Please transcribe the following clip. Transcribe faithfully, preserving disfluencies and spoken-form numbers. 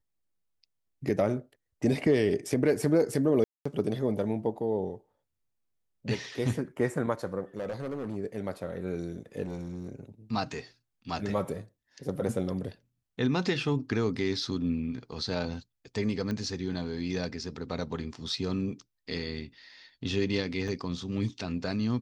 ¿Qué tal? Tienes que, siempre, siempre, siempre me lo dices, pero tienes que contarme un poco de qué es el, qué es el matcha. Pero la verdad es que no tengo ni idea. El matcha, el, el, Mate, el mate. mate. Ese parece el nombre. El mate yo creo que es un, o sea, técnicamente sería una bebida que se prepara por infusión, eh, y yo diría que es de consumo instantáneo,